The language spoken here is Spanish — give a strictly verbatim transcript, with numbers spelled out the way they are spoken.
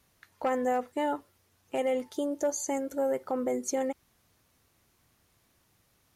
Cuando abrió, era el quinto centro de convenciones de la ciudad.